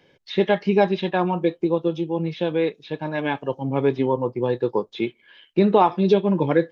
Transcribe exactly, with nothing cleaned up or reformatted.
সেটা ঠিক আছে, সেটা আমার ব্যক্তিগত জীবন হিসাবে সেখানে আমি একরকম ভাবে জীবন অতিবাহিত করছি। কিন্তু আপনি যখন ঘরের